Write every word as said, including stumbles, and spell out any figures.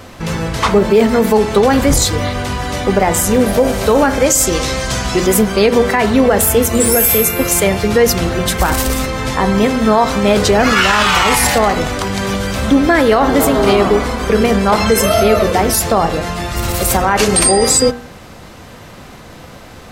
O governo voltou a investir. O Brasil voltou a crescer. E o desemprego caiu a seis vírgula seis por cento em dois mil e vinte e quatro, a menor média anual da história. Do maior desemprego para o menor desemprego da história. É salário no bolso